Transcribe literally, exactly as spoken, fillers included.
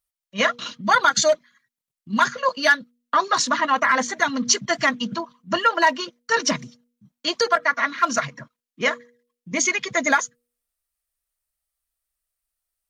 Ya, bermaksud makhluk yang Allah Subhanahu Wa Taala sedang menciptakan itu belum lagi terjadi. Itu perkataan Hamzah itu. Ya, di sini kita jelas